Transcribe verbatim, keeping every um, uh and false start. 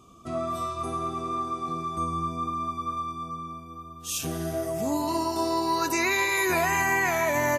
是无敌月